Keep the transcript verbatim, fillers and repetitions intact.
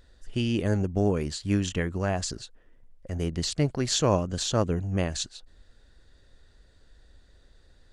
He and the boys used their glasses, and they distinctly saw the Southern masses.